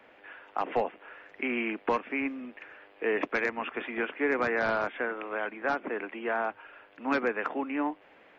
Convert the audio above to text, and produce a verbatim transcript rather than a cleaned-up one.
a Foz. Y por fin eh, esperemos que, si Dios quiere, vaya a ser realidad el día nueve de junio